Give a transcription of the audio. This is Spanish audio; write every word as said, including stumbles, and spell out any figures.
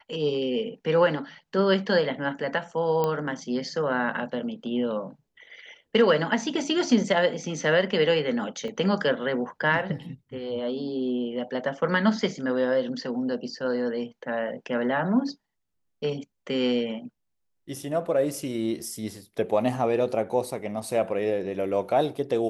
Eh, pero bueno, todo esto de las nuevas plataformas y eso ha, ha permitido. Pero bueno, así que sigo sin saber, sin saber qué ver hoy de noche. Tengo que rebuscar este, ahí la plataforma. No sé si me voy a ver un segundo episodio de esta que hablamos. Este, Y si no, por ahí, si, si te pones a ver otra cosa que no sea por ahí de, de lo local, ¿qué te gusta?